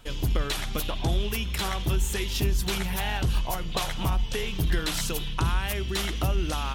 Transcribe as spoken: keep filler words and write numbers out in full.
But the only conversations we have are about my figures, so I realize